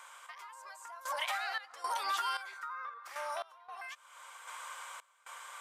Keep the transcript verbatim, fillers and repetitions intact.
I ask myself, what am I doing here?